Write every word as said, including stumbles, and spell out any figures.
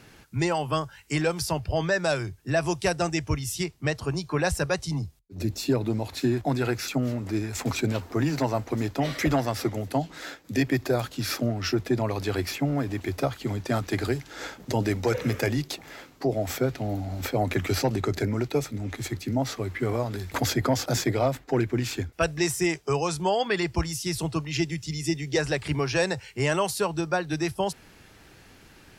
Mais en vain, et l'homme s'en prend même à eux. L'avocat d'un des policiers, maître Nicolas Sabatini. Des tirs de mortier en direction des fonctionnaires de police dans un premier temps, puis dans un second temps, des pétards qui sont jetés dans leur direction et des pétards qui ont été intégrés dans des boîtes métalliques pour en fait en faire en quelque sorte des cocktails Molotov. Donc effectivement, ça aurait pu avoir des conséquences assez graves pour les policiers. Pas de blessés, heureusement, mais les policiers sont obligés d'utiliser du gaz lacrymogène et un lanceur de balles de défense.